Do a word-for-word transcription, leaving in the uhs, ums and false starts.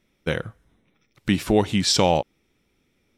there before he saw